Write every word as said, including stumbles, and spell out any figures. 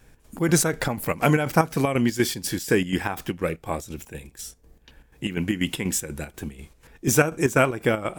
Where does that come from? I mean, I've talked to a lot of musicians who say you have to write positive things. Even B B King said that to me. Is that is that like a